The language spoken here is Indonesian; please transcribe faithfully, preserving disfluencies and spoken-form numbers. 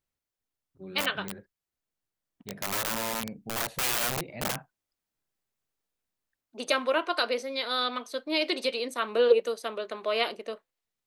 Gula enak kan? Gitu. Ya kalau orang nggak selera sih enak. Dicampur apa Kak biasanya? E, maksudnya itu dijadiin sambal gitu, sambal tempoyak gitu.